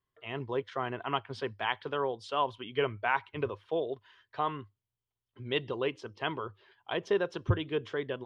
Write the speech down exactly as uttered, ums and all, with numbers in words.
and Blake Treinen, I'm not going to say back to their old selves, but you get them back into the fold come mid to late September, I'd say that's a pretty good trade deadline